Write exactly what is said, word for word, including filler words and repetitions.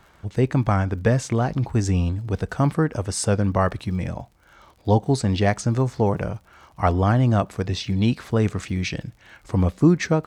They combine the best Latin cuisine with the comfort of a Southern barbecue meal. Locals in Jacksonville, Florida, are lining up for this unique flavor fusion, from a food truck